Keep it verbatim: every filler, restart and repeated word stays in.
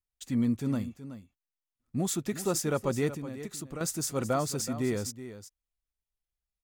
mintinai. Mūsų tikslas yra padėti ne tik suprasti svarbiausias idėjas,